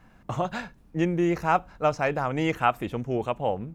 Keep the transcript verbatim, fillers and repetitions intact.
อ๋อยินดีครับเราใช้ดาวนี่ครับสีชมพูครับผม